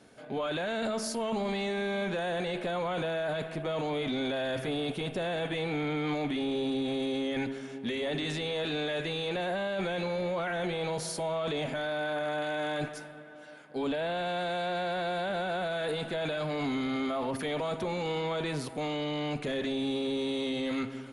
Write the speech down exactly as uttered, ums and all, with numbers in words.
ولا أصغر من ذلك ولا أكبر إلا في كتاب مبين ليجزي الذين آمنوا وعملوا الصالحات أولئك لهم مغفرة ورزق كريم.